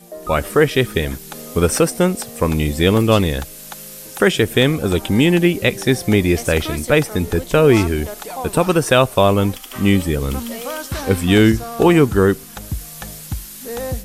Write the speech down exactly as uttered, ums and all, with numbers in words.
by Fresh F M with assistance from New Zealand On Air. Fresh F M is a community access media station based in Te Tauihu, the top of the South Island, New Zealand. If you or your group